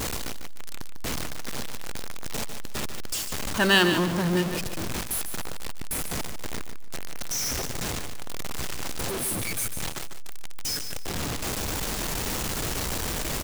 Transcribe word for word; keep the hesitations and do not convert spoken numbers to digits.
تمام اه فاهمك.